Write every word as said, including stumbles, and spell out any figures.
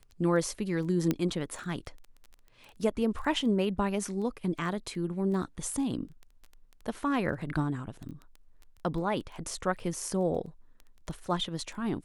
nor his figure lose an inch of its height. Yet the impression made by his look and attitude were not the same. The fire had gone out of them. A blight had struck his soul. The flush of his triumph